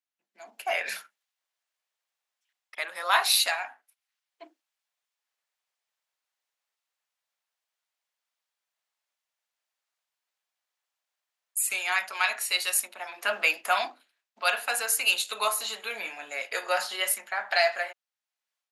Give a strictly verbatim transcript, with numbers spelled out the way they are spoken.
Não quero. Quero relaxar. Sim, ai, tomara que seja assim pra mim também. Então, bora fazer o seguinte: tu gosta de dormir, mulher? Eu gosto de ir assim pra praia pra